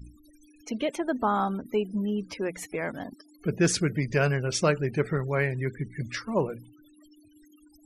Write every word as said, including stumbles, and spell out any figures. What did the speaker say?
To get to the bomb, they'd need to experiment. But this would be done in a slightly different way, and you could control it.